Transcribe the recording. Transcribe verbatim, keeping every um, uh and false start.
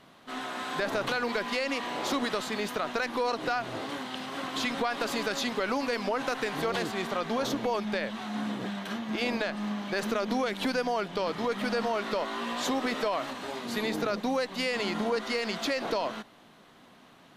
destra tre lunga tieni, subito sinistra tre corta, cinquanta sinistra cinque lunga, in molta attenzione, sinistra due su ponte, in destra due, chiude molto, due chiude molto, subito sinistra due tieni, due tieni, cento,